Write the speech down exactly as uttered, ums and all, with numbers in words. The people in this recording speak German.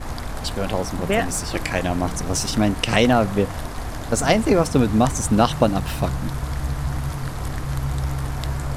Ich bin mir tausendprozentig sicher, keiner macht sowas. Ich meine, keiner will... Das Einzige, was du damit machst, ist Nachbarn abfucken.